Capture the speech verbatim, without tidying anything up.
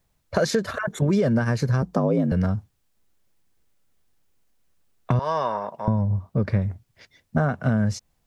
他是他主演的还是他导演的呢？哦哦，OK，那嗯，